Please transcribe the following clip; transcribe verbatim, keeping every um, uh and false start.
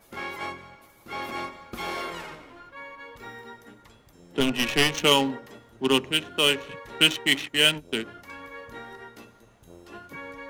Tę dzisiejszą uroczystość Wszystkich Świętych